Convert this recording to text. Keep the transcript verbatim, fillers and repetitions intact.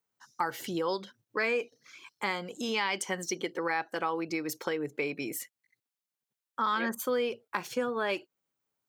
our field, right? And E I tends to get the rap that all we do is play with babies. Honestly, yep. I feel like